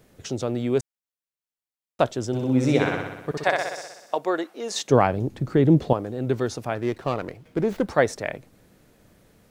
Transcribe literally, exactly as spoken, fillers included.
elections on the U S such as in Louisiana or Texas. Alberta is striving to create employment and diversify the economy, but is the price tag